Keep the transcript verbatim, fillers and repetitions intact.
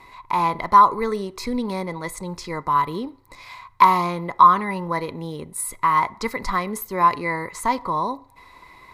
and about really tuning in and listening to your body and honoring what it needs at different times throughout your cycle.